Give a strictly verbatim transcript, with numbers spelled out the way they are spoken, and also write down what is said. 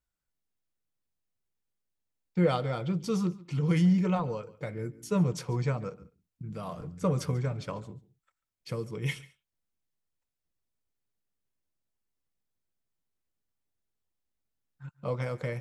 对啊，对啊，就这是唯一一个让我感觉这么抽象的，你知道，这么抽象的小组小组作业。OK OK。